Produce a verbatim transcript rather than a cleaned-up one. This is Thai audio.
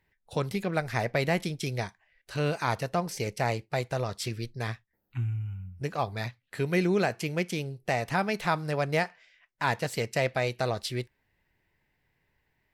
คนที่กำลังหายไปได้จริงๆอ่ะเธออาจจะต้องเสียใจไปตลอดชีวิตนะนึกออกไหมคือไม่รู้แหละจริงไม่จริงแต่ถ้าไม่ทำในวันเนี้ยอาจจะเสียใจไปตลอดชีวิต